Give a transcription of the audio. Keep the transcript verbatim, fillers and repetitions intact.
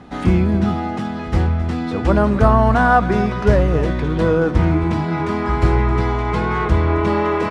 few. So when I'm gone, I'll be glad to love you.